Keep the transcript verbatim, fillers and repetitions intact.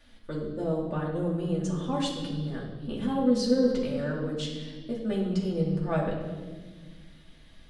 For though by no means a harsh-looking man, he had a reserved air which, if maintained in private,